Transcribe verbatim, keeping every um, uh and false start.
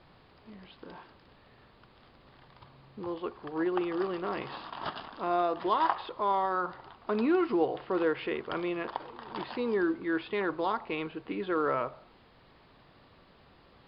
Here's the, those look really, really nice. Uh, blocks are unusual for their shape. I mean, it, you've seen your, your standard block games, but these are uh,